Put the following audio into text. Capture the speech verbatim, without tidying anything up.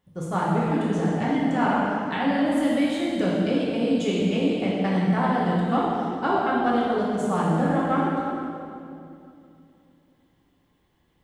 اتصال بحجوزات ألنتارا على reservation dot a a j a at alentara dot com أو عن طريق الاتصال بالرقم